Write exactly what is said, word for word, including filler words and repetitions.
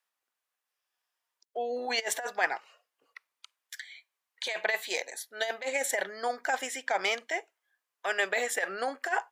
Uy, esta es buena. ¿Qué prefieres? ¿No envejecer nunca físicamente o no envejecer nunca